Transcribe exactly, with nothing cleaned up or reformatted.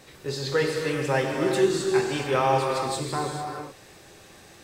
This is great for things like routers and D V Rs, which can sometimes